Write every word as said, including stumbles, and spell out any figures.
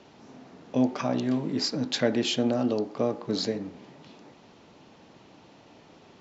Okayu IS A Traditional Local Cuisine